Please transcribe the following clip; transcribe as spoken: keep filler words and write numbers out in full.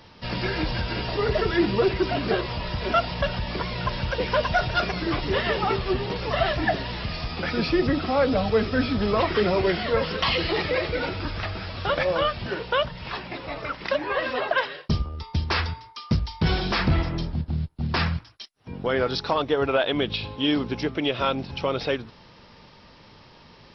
Look at me, look at me. So she's been crying the whole way through, she's been laughing the whole way through. Oh, Wayne, I just can't get rid of that image. You with the drip in your hand, trying to save the